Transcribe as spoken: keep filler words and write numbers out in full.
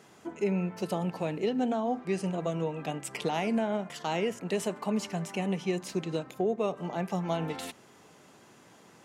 im Posaunenchor in Ilmenau. Wir sind aber nur ein ganz kleiner Kreis und deshalb komme ich ganz gerne hier zu dieser Probe, um einfach mal mit